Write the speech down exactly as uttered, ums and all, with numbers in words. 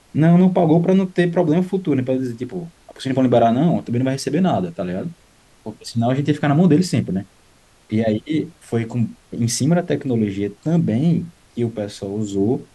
Não, não pagou para não ter problema futuro, né? Para dizer, tipo, vocês não vão liberar, não, também não vai receber nada, tá ligado? Porque senão a gente ia ficar na mão dele sempre, né? E aí foi com, em cima da tecnologia também que o pessoal usou